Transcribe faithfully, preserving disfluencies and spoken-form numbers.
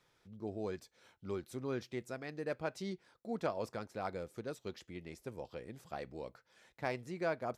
geholt. null zu null steht's am Ende der Partie. Gute Ausgangslage für das Rückspiel nächste Woche in Freiburg. Kein Sieger gab's